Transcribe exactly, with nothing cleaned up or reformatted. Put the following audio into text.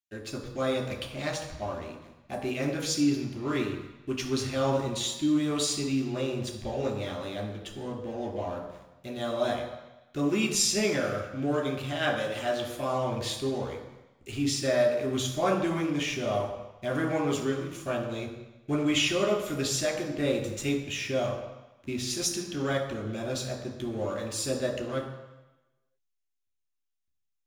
to play at the cast party at the end of season three, which was held in Studio City Lane's bowling alley on Ventura Boulevard in L A. The lead singer, Morgan Cabot, has a following story. He said, "It was fun doing the show. Everyone was really friendly. When we showed up for the second day to tape the show, the assistant director met us at the door and said that direct